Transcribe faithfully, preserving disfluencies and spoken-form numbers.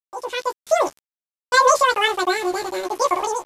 You can practice theory. And make sure like a lot of like, blah, blah, blah, blah, blah, be careful, but what do you mean?